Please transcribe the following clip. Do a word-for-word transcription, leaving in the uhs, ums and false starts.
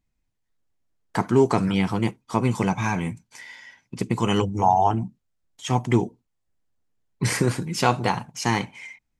กับลูกกับเมียเขาเนี่ยเขาเป็นคนละภาพเลยมันจะเป็นคนอารมณ์ร้อนชอบดุชอบด่าใช่